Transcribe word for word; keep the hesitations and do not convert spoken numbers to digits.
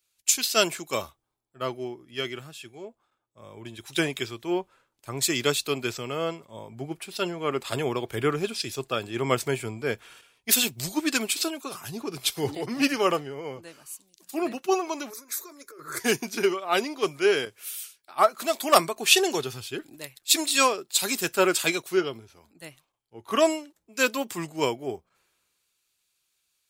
출산 휴가라고 이야기를 하시고 어, 우리 이제 국장님께서도 당시에 일하시던 데서는 어, 무급 출산 휴가를 다녀오라고 배려를 해줄 수 있었다 이제 이런 말씀해 주셨는데 이게 사실 무급이 되면 출산 휴가가 아니거든요. 네. 엄밀히 말하면 네 맞습니다. 돈을 네. 못 버는 건데 무슨 휴가입니까? 그게 이제 아닌 건데 아, 그냥 돈 안 받고 쉬는 거죠 사실. 네. 심지어 자기 대타를 자기가 구해가면서. 네. 어, 그런데도 불구하고